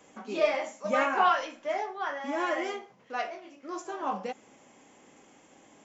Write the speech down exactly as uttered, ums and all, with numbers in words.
yes oh my god it's damn what leh damn ridiculous